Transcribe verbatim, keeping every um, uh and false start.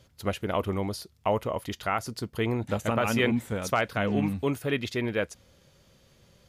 zum Beispiel ein autonomes Auto auf die Straße zu bringen. Das dann, dann passieren zwei, drei mhm. Unfälle, die stehen in der